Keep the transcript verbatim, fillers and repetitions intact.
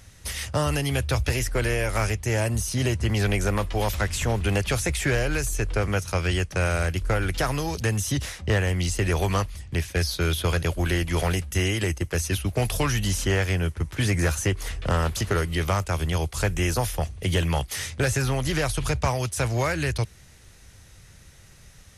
Un animateur périscolaire arrêté à Annecy, il a été mis en examen pour infraction de nature sexuelle. Cet homme travaillait à l'école Carnot d'Annecy et à la M J C des Romains. Les faits se seraient déroulés durant l'été. Il a été placé sous contrôle judiciaire et ne peut plus exercer. Un psychologue va intervenir auprès des enfants également. La saison d'hiver se prépare en Haute-Savoie. Elle est en